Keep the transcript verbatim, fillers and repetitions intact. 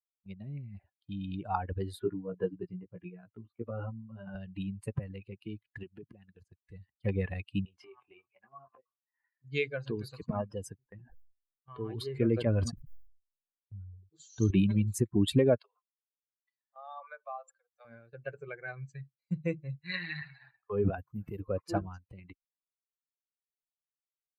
ये ना ये कि आठ बजे शुरू हुआ दस बजे निपट गया, तो उसके बाद हम अ, डीन से पहले क्या कि एक ट्रिप भी प्लान कर सकते हैं। क्या कह रहा है कि नीचे एक लेक है ना वहाँ पे, ये कर तो सकते उसके सच में। पास जा सकते हैं। तो हाँ ये उसके कर लिए क्या कर सकते हैं। सकते हैं? तो डीन उसमें वीन से पूछ लेगा तो हाँ मैं बात करता हूँ यार, तो डर तो लग रहा है उनसे। कोई बात नहीं, तेरे को अच्छा कुछ मानते हैं डीन।